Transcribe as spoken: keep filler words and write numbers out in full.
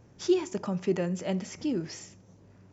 He has the confidence and the skills.